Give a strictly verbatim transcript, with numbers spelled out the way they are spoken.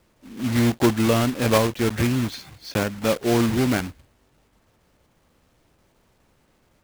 "You could learn about your dreams," said the old woman.